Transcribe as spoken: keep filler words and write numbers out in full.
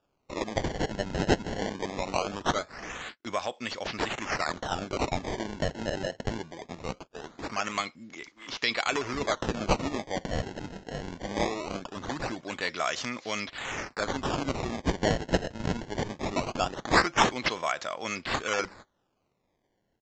überhaupt nicht offensichtlich sein kann, dass angeboten wird. Ich meine, man, ich denke, alle Hörer kennen das und, und YouTube und dergleichen, und da sind viele Punkte gar nicht geschützt und so weiter. Und äh,